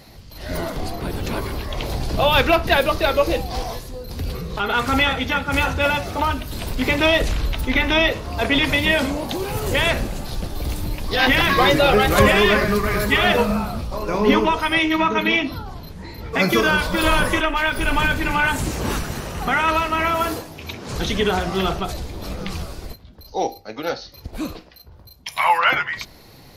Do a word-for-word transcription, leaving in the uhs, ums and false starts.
Oh, I blocked it, I blocked it, I blocked it. I'm, I'm coming out, Ichan, coming out, stay left, come on. You can do it, you can do it. I believe in you. Yes. Yes, yes. Right there, right there. Yes. Yes. He'll walk come in, he'll walk come in. And kill the, kill the, kill the Mara, kill the Mara, kill the Mara. Mara one, Mara one. Actually, kill the Mara. Oh, my goodness. Our enemies.